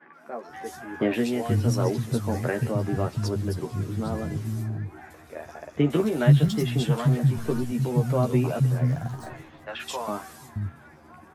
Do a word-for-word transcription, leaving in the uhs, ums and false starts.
Neženiete sa za úspechom preto, aby vás povedzme druhý uznávali. Tým druhým najčastejším želaním týchto ľudí bolo to, aby... Ťažko a